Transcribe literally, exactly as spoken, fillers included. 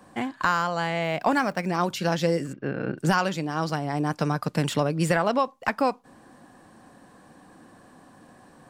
ale ona ma tak naučila, že záleží naozaj aj na tom, ako ten človek vyzerá, lebo ako